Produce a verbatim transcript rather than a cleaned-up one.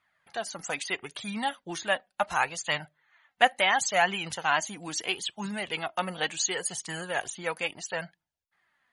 som for eksempel Kina, Rusland og Pakistan. Hvad er deres særlige interesse i U S A's udmeldinger om en reduceret tilstedeværelse i Afghanistan?